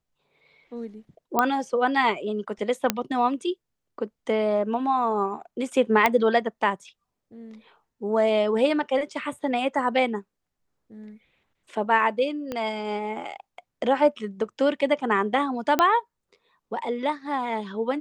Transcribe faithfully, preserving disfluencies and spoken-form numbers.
قولي. وانا س... وانا يعني كنت لسه في بطن مامتي. كنت ماما نسيت ميعاد الولاده بتاعتي، امم. و- وهي ما كانتش حاسه ان هي تعبانه. امم. فبعدين آه، راحت للدكتور كده، كان عندها متابعه، وقال لها هو